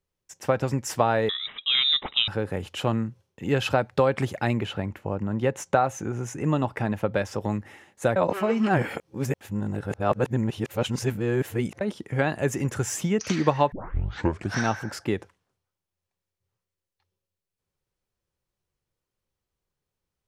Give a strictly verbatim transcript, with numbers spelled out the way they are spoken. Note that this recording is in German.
zweitausendzwei Recht schon, ihr schreibt, deutlich eingeschränkt worden. Und jetzt das ist es immer noch keine Verbesserung. Sagt auf einmal, hören, also interessiert die überhaupt schriftlichen Nachwuchs geht?